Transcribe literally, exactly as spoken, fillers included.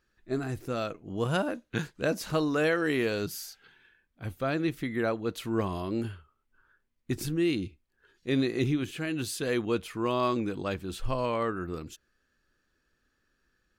And I thought, what? That's hilarious. I finally figured out what's wrong. It's me. And he was trying to say what's wrong, that life is hard, or that I'm